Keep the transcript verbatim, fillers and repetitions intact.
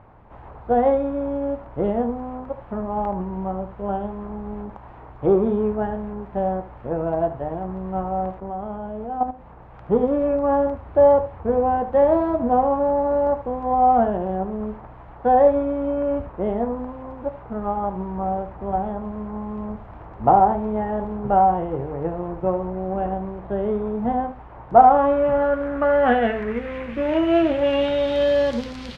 Faith in the promised land. He went up to a den of lions. He went up to a den of lions. Safe in the promised land. By and by we'll go and see him. By and by we'll be